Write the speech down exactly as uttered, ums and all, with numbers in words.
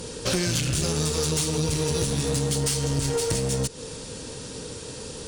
in love.